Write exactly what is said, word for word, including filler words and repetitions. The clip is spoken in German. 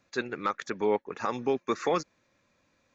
Magdeburg und Hamburg, bevor